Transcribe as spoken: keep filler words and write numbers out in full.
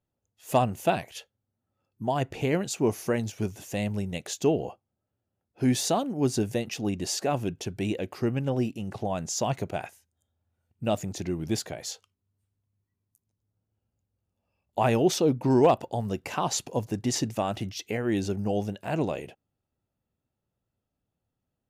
Fun fact, my parents were friends with the family next door, whose son was eventually discovered to be a criminally inclined psychopath. Nothing to do with this case. I also grew up on the cusp of the disadvantaged areas of northern Adelaide.